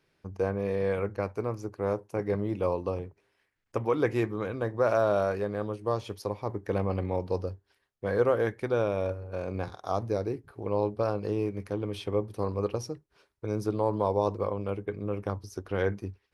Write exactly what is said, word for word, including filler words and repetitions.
انت يعني رجعتنا في ذكريات جميلة والله. طب بقول لك ايه، بما انك بقى يعني انا مشبعش بصراحة بالكلام عن الموضوع ده، ما ايه رأيك كده نعدي عليك ونقعد بقى ايه نكلم الشباب بتوع المدرسة، وننزل نقعد مع بعض بقى ونرجع نرجع بالذكريات دي.